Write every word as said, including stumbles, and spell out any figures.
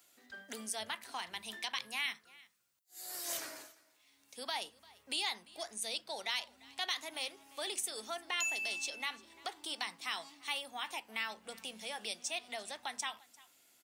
Đừng rời mắt khỏi màn hình các bạn nha. Thứ bảy, bí ẩn cuộn giấy cổ đại. Các bạn thân mến, với lịch sử hơn ba phẩy bảy triệu năm, bất kỳ bản thảo hay hóa thạch nào được tìm thấy ở biển chết đều rất quan trọng.